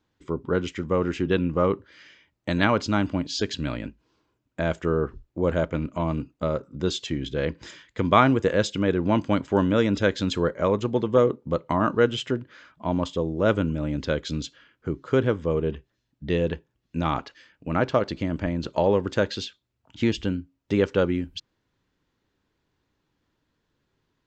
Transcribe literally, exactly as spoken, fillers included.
for registered voters who didn't vote. And now it's nine point six million after what happened on uh, this Tuesday. Combined with the estimated one point four million Texans who are eligible to vote but aren't registered, almost eleven million Texans who could have voted did not. When I talk to campaigns all over Texas, Houston, D F W,